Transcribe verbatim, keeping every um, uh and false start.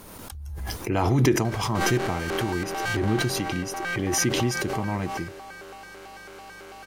La route est empruntée par les touristes, les motocyclistes et les cyclistes pendant l'été.